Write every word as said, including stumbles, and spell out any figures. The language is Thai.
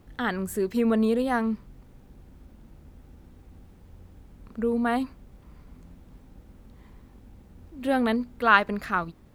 อ่านหนังสือพิมพ์วันนี้หรือยังรู้ไหมเรื่องนั้นกลายเป็นข่าว